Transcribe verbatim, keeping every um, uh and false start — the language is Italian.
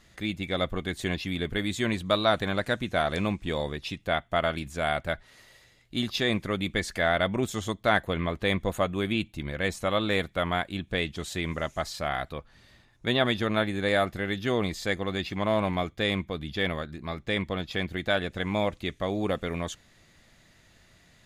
Critica la protezione civile, previsioni sballate nella capitale, non piove, città paralizzata. Il centro di Pescara, Abruzzo sott'acqua, il maltempo fa due vittime, resta l'allerta ma il peggio sembra passato. Veniamo ai giornali delle altre regioni, il secolo diciannove, maltempo di Genova, maltempo nel centro Italia, tre morti e paura per uno